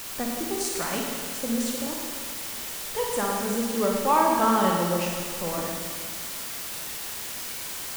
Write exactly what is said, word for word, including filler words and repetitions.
Then people strike, said Mister Duck. That sounds as if you were far gone in the worship of Thor.